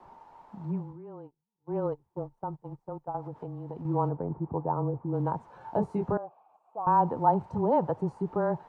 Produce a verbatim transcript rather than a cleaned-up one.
you really, really feel something so dark within you that you want to bring people down with you. And that's a super sad life to live. That's a super